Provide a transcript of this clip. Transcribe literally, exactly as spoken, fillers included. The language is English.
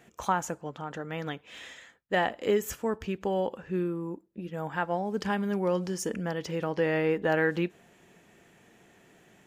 classical Tantra mainly, that is for people who, you know, have all the time in the world to sit and meditate all day, that are deep